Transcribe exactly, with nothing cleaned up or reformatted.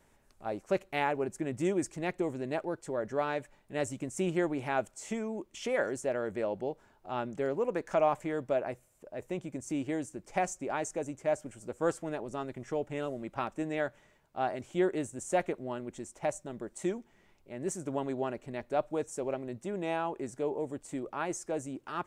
Uh, you click Add. What it's going to do is connect over the network to our drive. And as you can see here, we have two shares that are available. Um, they're a little bit cut off here, but I, th I think you can see here's the test, the iSCSI test, which was the first one that was on the control panel when we popped in there. Uh, and here is the second one, which is test number two. And this is the one we want to connect up with. So what I'm going to do now is go over to iSCSI options.